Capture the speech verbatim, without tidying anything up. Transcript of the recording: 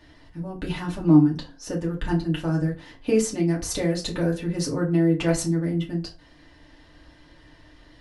"It won't be half a moment," said the repentant father, hastening upstairs to go through his ordinary dressing arrangement.